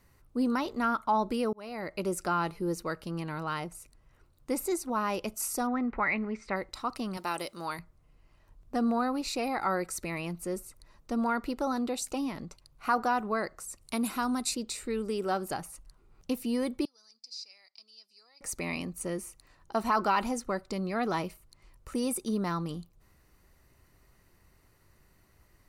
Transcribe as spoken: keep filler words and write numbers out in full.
We might not all be aware it is God who is working in our lives. This is why it's so important we start talking about it more. The more we share our experiences, the more people understand how God works and how much He truly loves us. If you would be willing to share any of your experiences of how God has worked in your life, please email me.